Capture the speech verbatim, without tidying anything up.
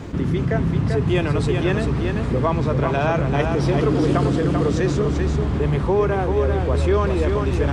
se tiene o no se tiene, los vamos a trasladar a este centro porque estamos en un proceso de mejora, de adecuación y de acondicionamiento.